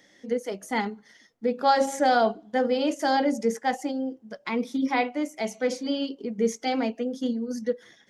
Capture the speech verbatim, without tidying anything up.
this exam, because uh, the way sir is discussing, and he had this, especially this time, I think he used